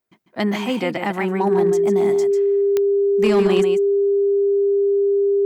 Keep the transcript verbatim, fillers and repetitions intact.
and hated every moment in it. The only